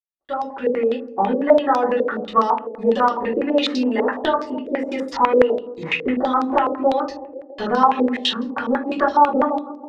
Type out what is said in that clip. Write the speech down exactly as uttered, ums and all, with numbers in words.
Laptop कृते online order कृत्वा यदा प्रतिवेशी लैपटॉप इत्यस्य स्थाने इष्टिकां प्राप्नोत् तदाहं शङ्खमन्वितः अभवम्।